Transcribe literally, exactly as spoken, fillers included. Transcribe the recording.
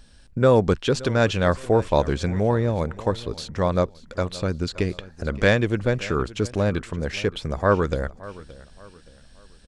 No, but just imagine our forefathers in morions and corselets drawn up outside this gate, and a band of adventurers just landed from their ships in the harbor there.